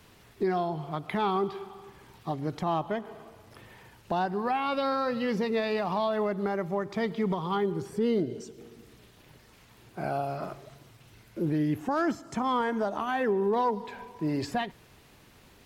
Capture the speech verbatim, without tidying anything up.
you know, account of the topic, but rather, using a Hollywood metaphor, take you behind the scenes. Uh, the first time that I wrote the section